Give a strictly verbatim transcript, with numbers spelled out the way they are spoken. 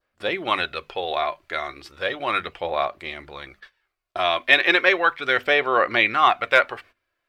They wanted to pull out guns. They wanted to pull out gambling. Um, and, and it may work to their favor or it may not, but that per-